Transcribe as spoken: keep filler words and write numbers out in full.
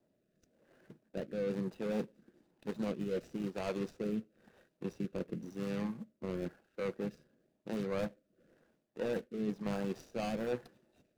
that goes into it. There's no E S Cs, obviously. Let's see if I could zoom or focus. Anyway, there is my solder